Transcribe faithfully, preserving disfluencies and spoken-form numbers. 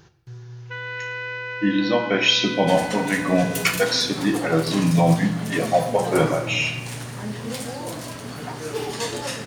Ils empêchent cependant Oregon d'accéder à la zone d'en-but et remportent le match.